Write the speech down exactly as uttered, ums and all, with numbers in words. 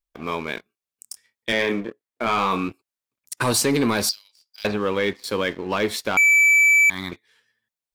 moment. And um, I was thinking to myself as it relates to like lifestyle and